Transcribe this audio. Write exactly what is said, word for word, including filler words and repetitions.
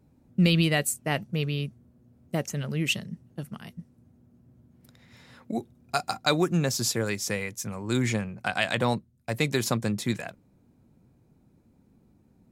maybe that's that maybe that's an illusion of mine. Well, I, I wouldn't necessarily say it's an illusion. I, I don't. I think there's something to that.